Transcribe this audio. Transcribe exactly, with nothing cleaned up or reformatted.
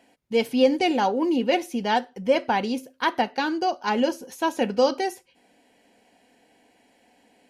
defiende la Universidad de París atacando a los sacerdotes